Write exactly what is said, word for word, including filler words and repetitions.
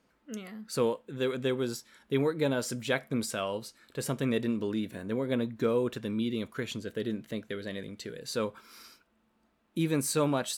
Yeah. So there, there was they weren't going to subject themselves to something they didn't believe in. They weren't going to go to the meeting of Christians if they didn't think there was anything to it. So even so much